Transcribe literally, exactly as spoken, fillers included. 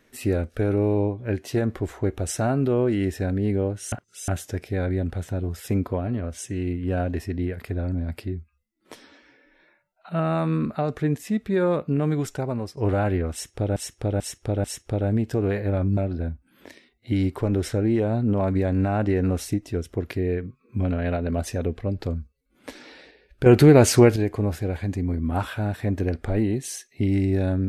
Pero el tiempo fue pasando y hice amigos hasta que habían pasado cinco años y ya decidí a quedarme aquí. Um, al principio no me gustaban los horarios. Para, para, para, para mí todo era tarde. Y cuando salía no había nadie en los sitios porque, bueno, era demasiado pronto. Pero tuve la suerte de conocer a gente muy maja, gente del país, y um,